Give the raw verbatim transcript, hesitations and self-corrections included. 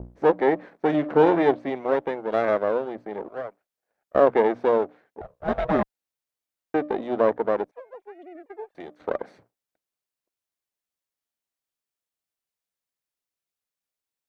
Okay, so you clearly have seen more things than I have. I've only seen it once. Okay, so what is it that you like about it? You needed to go see it twice.